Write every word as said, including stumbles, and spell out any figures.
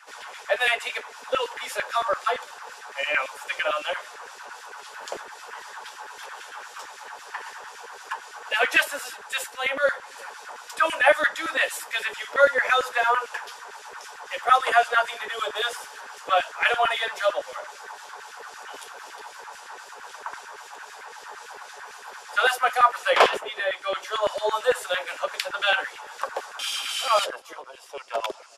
And then I take a little piece of copper pipe and I'll stick it on there. Now, just as a disclaimer, don't ever do this, because if you burn your house down, it probably has nothing to do with this, but I don't want to get in trouble for it. So that's my copper stick. I just need to go drill a hole in this and I can hook it to the battery. Oh, this drill bit is so dull.